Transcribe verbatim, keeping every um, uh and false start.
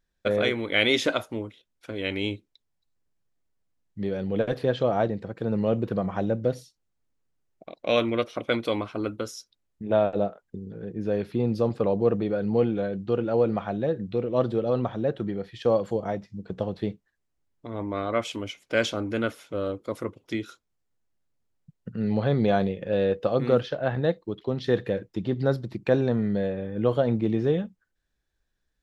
في اي مول؟ يعني ايه شقه في مول؟ فيعني ايه؟ بيبقى المولات فيها شقق عادي، انت فاكر ان المولات بتبقى محلات بس؟ اه، المولات حرفيا بتبقى محلات بس. لا لا، زي في نظام في العبور، بيبقى المول الدور الاول محلات، الدور الارضي والاول محلات، وبيبقى فيه شقق فوق عادي ممكن تاخد فيه. اه، ما اعرفش، ما شفتهاش عندنا في كفر بطيخ. المهم يعني آه، تأجر امم. شقة هناك وتكون شركة تجيب ناس بتتكلم آه، لغة إنجليزية،